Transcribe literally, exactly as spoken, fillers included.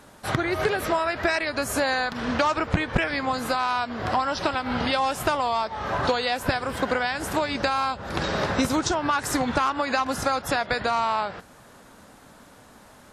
Iskoristili smo ovaj period da se dobro pripremimo za ono što nam je ostalo, a to jeste evropsko prvenstvo, i da izvučemo maksimum tamo i damo sve od sebe da